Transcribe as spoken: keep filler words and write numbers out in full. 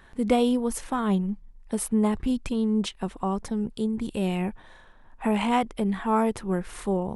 The day was fine, a snappy tinge of autumn in the air. Her head and heart were full.